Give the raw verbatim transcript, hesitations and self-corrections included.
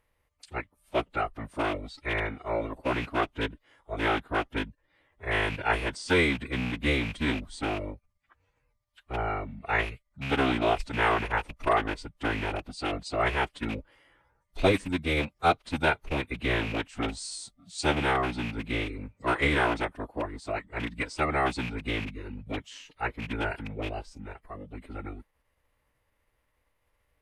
like fucked up and froze, and all the recording corrupted, all the audio corrupted, and I had saved in the game too, so um, I literally lost an hour and a half of progress during that episode, so I have to play through the game up to that point again, which was seven hours into the game, or eight hours after recording, so I, I need to get seven hours into the game again, which I can do that in way less than that probably, because I know